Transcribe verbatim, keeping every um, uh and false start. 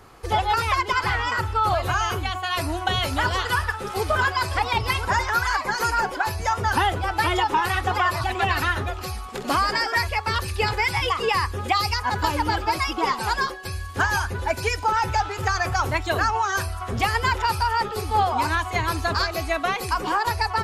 जाना कहता है तुमको। यहाँ से हम सब पहले जब भाड़ा का